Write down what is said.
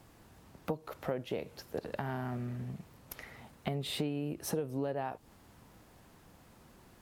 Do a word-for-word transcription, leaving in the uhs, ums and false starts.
book project that, um, and she sort of led up